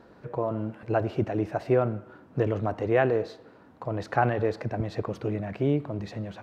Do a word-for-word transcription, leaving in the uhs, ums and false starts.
Con la digitalización de los materiales, con escáneres que también se construyen aquí, con diseños